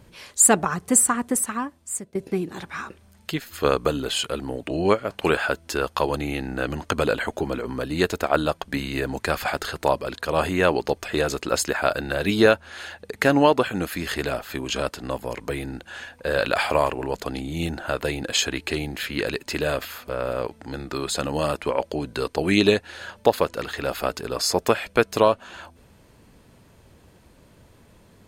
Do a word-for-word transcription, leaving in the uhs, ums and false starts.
سبعة تسعة تسعة ستة اثنين أربعة. كيف بلش الموضوع؟ طرحت قوانين من قبل الحكومة العمالية تتعلق بمكافحة خطاب الكراهية وضبط حيازة الأسلحة النارية. كان واضح أنه في خلاف في وجهات النظر بين الأحرار والوطنيين، هذين الشريكين في الائتلاف منذ سنوات وعقود طويلة. طفت الخلافات إلى السطح. بترا